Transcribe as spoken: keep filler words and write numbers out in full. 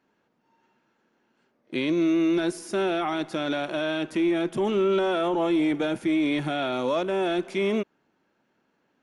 إن الساعة لآتية لا ريب فيها ولكن